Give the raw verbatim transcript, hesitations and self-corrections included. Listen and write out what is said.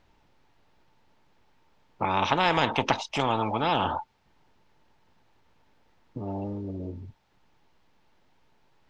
아, 하나에만 이렇게 딱 집중하는구나. 음,